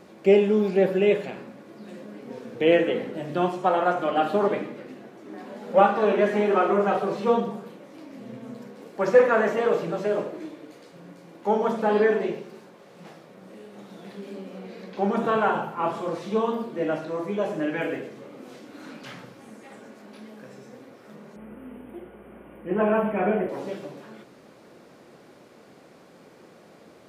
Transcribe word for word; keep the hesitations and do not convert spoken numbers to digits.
¿Qué luz refleja? Verde. En dos palabras, no la absorbe. ¿Cuánto debería ser el valor de absorción? Pues cerca de cero, si no cero. ¿Cómo está el verde? ¿Cómo está la absorción de las clorofilas en el verde? Es la gráfica verde, por cierto.